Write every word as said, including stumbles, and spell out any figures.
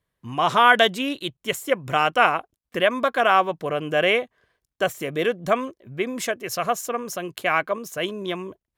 महाडजी इत्यस्य भ्राता त्र्यम्बकराव पुरन्दरे, तस्य विरुद्धं विंशतिसहस्रं संख्याकं सैन्यं